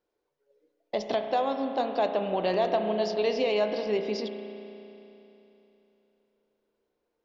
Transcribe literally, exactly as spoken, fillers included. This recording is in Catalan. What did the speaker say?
Es tractava d'un tancat emmurallat amb una església i altres edificis posteriors.